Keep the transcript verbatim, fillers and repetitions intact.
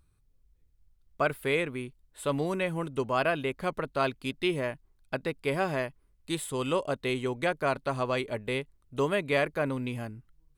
ਪਰ ਫਿਰ ਵੀ, ਸਮੂਹ ਨੇ ਹੁਣ ਦੁਬਾਰਾ ਲੇਖਾ ਪੜਤਾਲ ਕੀਤੀ ਹੈ ਅਤੇ ਕਿਹਾ ਹੈ ਕਿ ਸੋਲੋ ਅਤੇ ਯੋਗਯਾਕਾਰਤਾ ਹਵਾਈ ਅੱਡੇ ਦੋਵੇਂ ਗ਼ੈਰ ਕਾਨੂੰਨੀ ਹਨ।